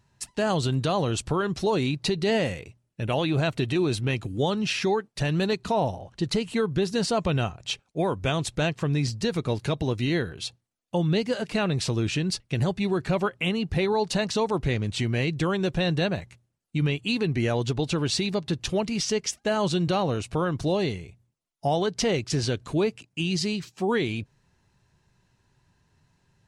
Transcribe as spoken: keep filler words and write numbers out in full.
one thousand dollars per employee today. And all you have to do is make one short ten-minute call to take your business up a notch or bounce back from these difficult couple of years. Omega Accounting Solutions can help you recover any payroll tax overpayments you made during the pandemic. You may even be eligible to receive up to twenty-six thousand dollars per employee. All it takes is a quick, easy, free